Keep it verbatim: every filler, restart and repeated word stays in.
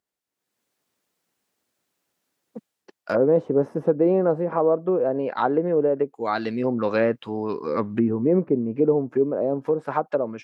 آه ماشي، بس صدقيني نصيحة برضو، يعني علمي ولادك وعلميهم لغات وربيهم، يمكن يجي لهم في يوم من الأيام فرصة حتى لو مش